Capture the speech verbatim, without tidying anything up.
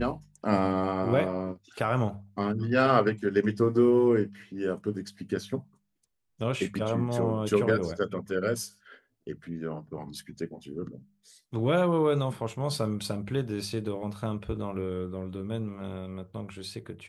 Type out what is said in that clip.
bien. Ouais, Un, carrément. un lien avec les méthodos et puis un peu d'explication. Non, je Et suis puis tu, tu, carrément euh, tu curieux, regardes si ouais. ça t'intéresse. Et puis on peut en discuter quand tu veux. Bon. Ouais, ouais, ouais, non, franchement, ça me, ça me plaît d'essayer de rentrer un peu dans le, dans le domaine euh, maintenant que je sais que tu